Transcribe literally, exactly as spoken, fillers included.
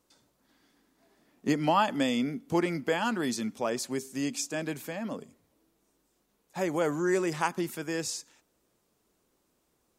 It might mean putting boundaries in place with the extended family. Hey, we're really happy for this.